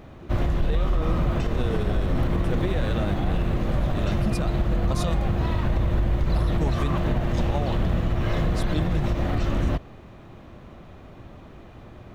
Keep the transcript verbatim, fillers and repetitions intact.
Lave noget, øh, en klaver eller en, eller en guitar, og så gå og vente over, spille det.